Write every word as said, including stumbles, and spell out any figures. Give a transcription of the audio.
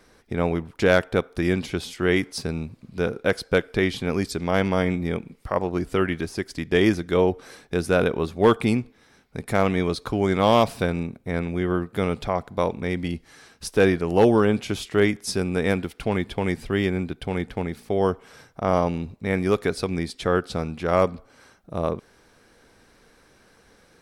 you know, we've jacked up the interest rates, and the expectation, at least in my mind, you know, probably thirty to sixty days ago, is that it was working. The economy was cooling off, and, and we were going to talk about maybe steady to lower interest rates in the end of twenty twenty-three and into twenty twenty-four. Um, and you look at some of these charts on job uh,